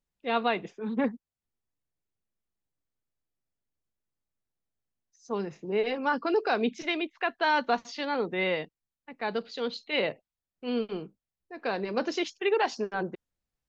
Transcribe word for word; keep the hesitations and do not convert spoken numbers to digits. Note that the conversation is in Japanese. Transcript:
やばいです。そうですね。まあ、この子は道で見つかった雑種なので、なんかアドプションして、うん。だからね、私一人暮らしなんで、